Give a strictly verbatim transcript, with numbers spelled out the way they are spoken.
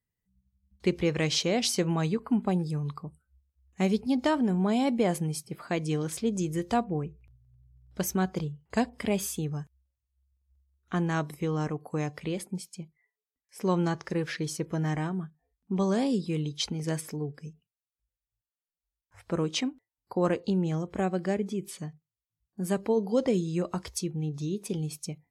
Ты превращаешься в мою компаньонку. А ведь недавно в мои обязанности входило следить за тобой. Посмотри, как красиво. Она обвела рукой окрестности, словно открывшаяся панорама была ее личной заслугой. Впрочем, Кора имела право гордиться. За полгода ее активной деятельности